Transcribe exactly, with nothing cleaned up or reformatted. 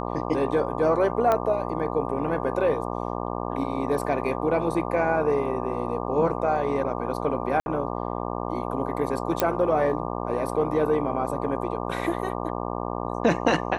Entonces yo, yo ahorré plata y me compré un M P tres y descargué pura música de, de, de Porta y de raperos colombianos y como que crecí escuchándolo a él, allá a escondidas de mi mamá hasta que me pilló.